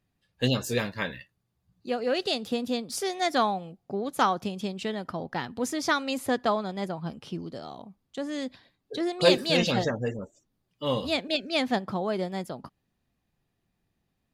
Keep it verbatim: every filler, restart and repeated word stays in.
很想吃看看欸。有有一点甜甜，是那种古早甜甜圈的口感，不是像 Mister Donut 那种很 Q 的哦，就是就是面面粉，嗯，面面面粉口味的那种。